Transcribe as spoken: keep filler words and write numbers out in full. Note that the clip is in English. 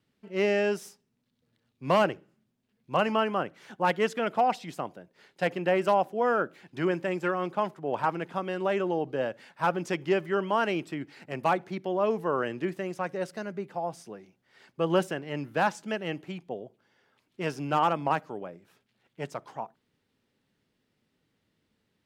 is money. Money, money, money. Like it's going to cost you something. Taking days off work, doing things that are uncomfortable, having to come in late a little bit, having to give your money to invite people over and do things like that. It's going to be costly. But listen, investment in people is not a microwave. It's a crock.